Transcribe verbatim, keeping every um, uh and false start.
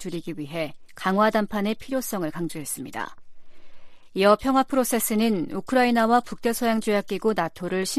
줄이기 위해 강화 담판의 필요성을 강조했습니다. 이어 평화 프로세스는 우크라이나와 북대서양조약기구 나토를